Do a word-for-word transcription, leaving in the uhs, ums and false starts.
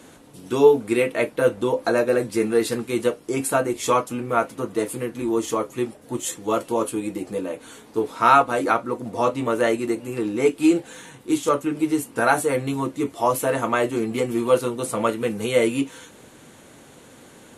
दो great actor, दो अलग अलग जनरेशन के जब एक साथ एक शॉर्ट फिल्म में आते तो डेफिनेटली वो शॉर्ट फिल्म कुछ वर्थ वॉच होगी देखने लायक। तो हाँ भाई, आप लोग को बहुत ही मजा आएगी देखने के लिए। लेकिन इस शॉर्ट फिल्म की जिस तरह से एंडिंग होती है, बहुत सारे हमारे जो इंडियन व्यूवर्स है उनको समझ में नहीं आएगी।